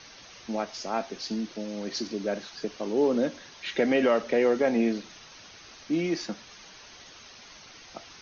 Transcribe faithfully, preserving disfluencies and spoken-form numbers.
com WhatsApp, assim, com esses lugares que você falou, né? Acho que é melhor, porque aí organiza. Isso.